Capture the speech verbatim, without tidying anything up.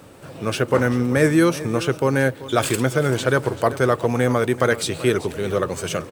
No se ponen medios, no se pone la firmeza necesaria por parte de la Comunidad de Madrid para exigir el cumplimiento de la concesión.